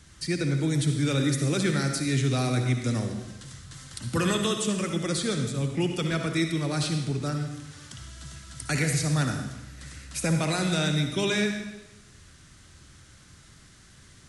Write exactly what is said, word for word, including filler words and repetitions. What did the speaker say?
Sí, també puguin sortir de la llista de lesionats i ajudar a l'equip de nou. Però no tots són recuperacions. El club també ha patit una baixa important aquesta setmana. Estem parlant de Nicole